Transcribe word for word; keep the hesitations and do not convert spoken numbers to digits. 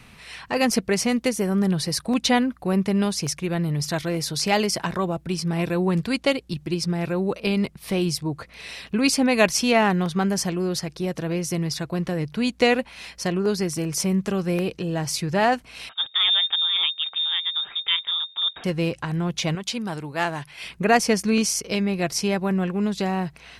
Háganse presentes de dónde nos escuchan, cuéntenos y escriban en nuestras redes sociales, arroba PrismaRU en Twitter y PrismaRU en Facebook. Luis M. García nos manda saludos aquí a través de nuestra cuenta de Twitter, saludos desde el centro de la ciudad. De anoche, anoche y madrugada. Gracias, Luis M. García. Bueno, algunos ya